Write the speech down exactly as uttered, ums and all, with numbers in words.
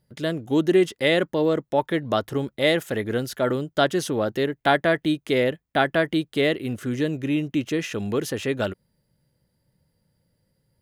कार्टांतल्यान Godrej air power pocket bathroom air fragrance काडून ताचे सुवातेर Tata tea care, Tata tea care infusion green टीचे शंबर सैैशे घाल.